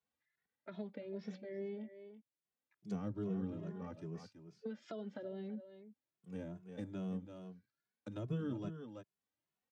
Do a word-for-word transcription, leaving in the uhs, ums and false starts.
The whole thing was just very... No, I really, really like Oculus. It was so unsettling. Yeah, and um, another like